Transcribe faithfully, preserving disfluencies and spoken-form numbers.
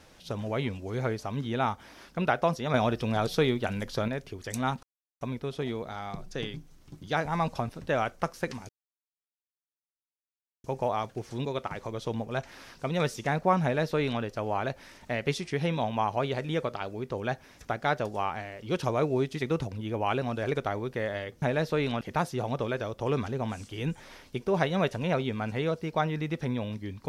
常務委員會去審議啦。咁但係當時因為我哋仲有需要人力上咧調整啦，咁亦都需要誒、呃，即係而家啱啱 confirm 即係話得悉埋嗰個啊撥款嗰個大概嘅數目咧。咁因為時間關係咧，所以我哋就話咧誒，秘書處希望話可以喺呢一個大會度咧，大家就話誒、呃，如果財委會主席都同意嘅話咧，我哋喺呢個大會嘅誒係咧，所以我其他事項嗰度咧就討論埋呢個文件，亦都係因為曾經有議員問起嗰啲關於呢啲聘用員工